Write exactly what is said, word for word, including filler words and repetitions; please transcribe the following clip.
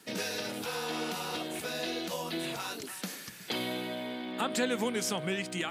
Apfel und Hanf. Am Telefon ist noch Milch, die